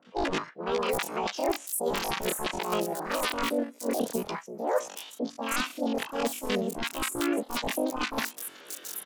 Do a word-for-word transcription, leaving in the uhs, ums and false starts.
Ja, meinerseits hier bis heute also ausgaben und ich bin auch Videos. Ich darf hiermit alles von diesem Podcast machen, ich werde das nicht